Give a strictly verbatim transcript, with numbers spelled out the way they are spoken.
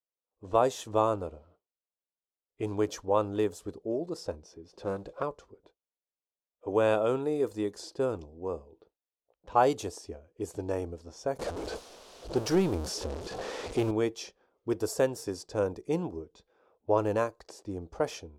Vaishvanara, in which one lives with all the senses turned outward, aware only of the external world. Taijasya is the name of the second, the dreaming state, in which, with the senses turned inward, one enacts the impression